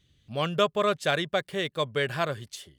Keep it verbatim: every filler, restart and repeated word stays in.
ମଣ୍ଡପର ଚାରିପାଖେ ଏକ ବେଢ଼ା ରହିଛି ।